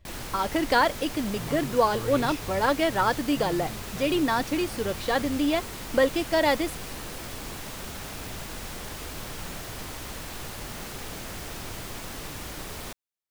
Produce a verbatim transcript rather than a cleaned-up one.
आखिरकार इक निग्गर दोआल होना बड़ा गै राहत दी गल्ल ऐ, जेह्ड़ी ना छड़ी सुरक्षा दिंदी ऐ बल्कि घरै दे